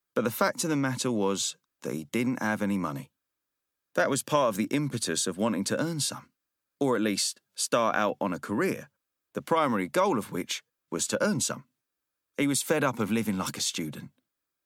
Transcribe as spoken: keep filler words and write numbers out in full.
But the fact of the matter was that he didn't have any money. That was part of the impetus of wanting to earn some, or at least start out on a career, the primary goal of which was to earn some. He was fed up of living like a student.